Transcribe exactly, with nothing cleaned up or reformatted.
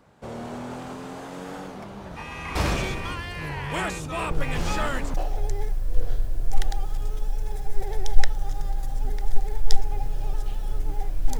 We're swapping insurance!